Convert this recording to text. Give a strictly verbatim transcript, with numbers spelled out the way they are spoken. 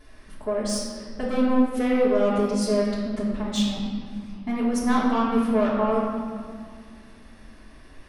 of course, but they knew very well they deserved the punishment, and it was not long before all